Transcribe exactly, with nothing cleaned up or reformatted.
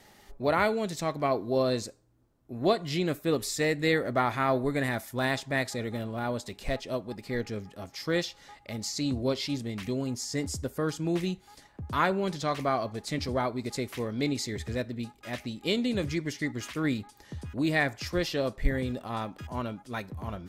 What I wanted to talk about was what Gina Phillips said there about how we're going to have flashbacks that are going to allow us to catch up with the character of, of Trish and see what she's been doing since the first movie. I want to talk about a potential route we could take for a miniseries, because at the be at the ending of Jeepers Creepers three, we have Trisha appearing um, on a like on a